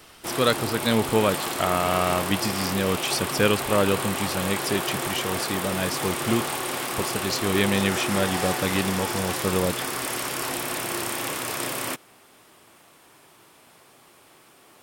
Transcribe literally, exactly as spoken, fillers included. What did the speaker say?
Skôr ako sa k nemu chovať a vycítiť z neho, či sa chce rozprávať o tom, či sa nechce, či prišiel si iba nájsť svoj kľud, v podstate si ho jemne nevšímať, iba tak jedným okom ho sledovať.